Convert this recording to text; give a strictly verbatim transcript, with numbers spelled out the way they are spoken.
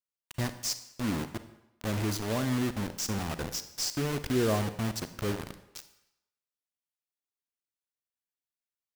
Can't Speed, and his one-movement sonatas still appear on concert programs.